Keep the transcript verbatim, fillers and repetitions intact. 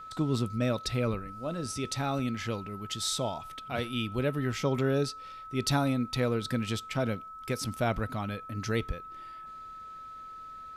schools of male tailoring. One is the Italian shoulder, which is soft, that is, whatever your shoulder is, the Italian tailor is going to just try to get some fabric on it and drape it.